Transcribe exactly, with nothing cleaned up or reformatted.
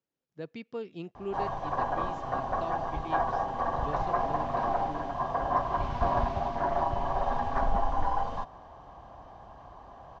The people included in the list are Tom Phillips, Joseph Ng and Khoo Teck Puat.